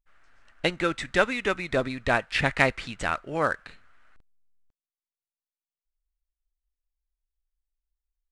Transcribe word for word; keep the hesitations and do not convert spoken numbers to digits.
and go to w w w dot check I P dot org.